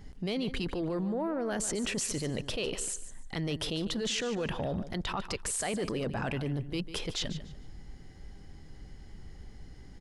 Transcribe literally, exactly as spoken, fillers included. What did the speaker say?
Many people were more or less interested in the case, and they came to the Sherwood home and talked excitedly about it in the big kitchen.